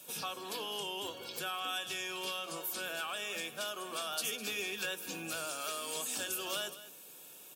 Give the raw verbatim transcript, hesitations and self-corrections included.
الروح تعالي وارفعيها الراس، جميلتنا وحلوة